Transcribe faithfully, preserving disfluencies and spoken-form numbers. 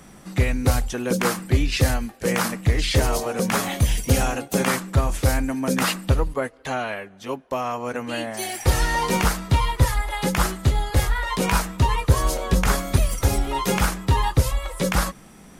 के नाच baby champagne के शावर में, यार तेरे का फैन मिनिस्टर बैठा है जो पावर में।